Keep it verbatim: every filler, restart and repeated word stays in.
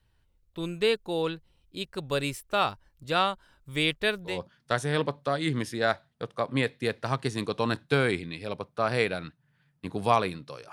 तुं'दे कोल इक बरिस्ता जां वेटर दे tai se helpottaa ihmisiä, jotka miettii, että hakisinko tonne töihin, niin helpottaa heidän niin kuin valintoja.